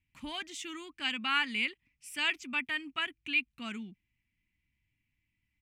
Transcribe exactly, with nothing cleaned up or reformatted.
खोज शुरू करबा लेल सर्च बटन पर क्लिक करू।